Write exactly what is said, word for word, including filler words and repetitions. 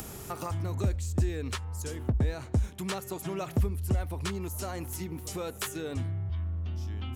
Hat ne Rückstehen. Safe. Ja, du machst aus null acht fünfzehn einfach minus eins sieben vierzehn. Schön.